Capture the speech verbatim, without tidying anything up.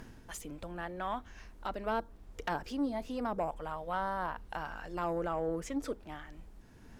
ตัดสินตรงนั้นเนาะเอาเป็นว่าพี่มีหน้าที่มาบอกเราว่าเราเราสิ้นสุดงาน